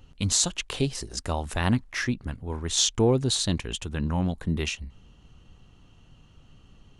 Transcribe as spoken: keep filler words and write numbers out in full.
In such cases, galvanic treatment will restore the centers to their normal condition.